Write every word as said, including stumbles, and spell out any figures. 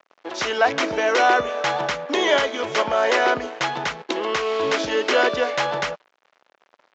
She like the Ferrari. Me and you from Miami. Mm, she Georgia.